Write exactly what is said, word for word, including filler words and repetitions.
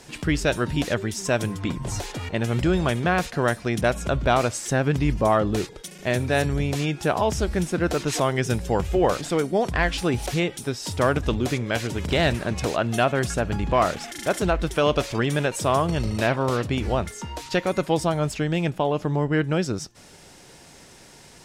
each preset repeat every seven beats. And if I'm doing my math correctly, that's about a seventy bar loop. And then we need to also consider that the song is in four four, so it won't actually hit the start of the looping measures again until another seventy bars. That's enough to fill up a three minute song and never repeat once. Check out the full song on streaming and follow for more weird noises.